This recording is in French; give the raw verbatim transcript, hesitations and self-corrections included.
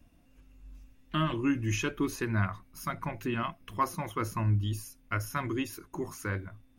un rue du Château Sénart, cinquante et un, trois cent soixante-dix à Saint-Brice-Courcelles